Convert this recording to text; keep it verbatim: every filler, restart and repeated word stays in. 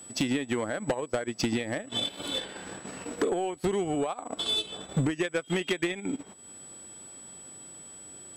चीज़ें जो हैं, बहुत सारी चीज़ें हैं। तो वो शुरू हुआ विजयदशमी के दिन।